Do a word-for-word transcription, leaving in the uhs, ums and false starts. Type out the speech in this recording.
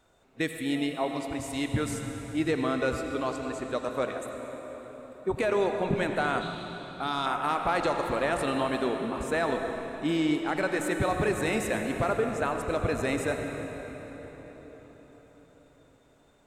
define alguns princípios e demandas do nosso município de Alta Floresta. Eu quero cumprimentar a, a A P A I de Alta Floresta, no nome do Marcelo, e agradecer pela presença e parabenizá-los pela presença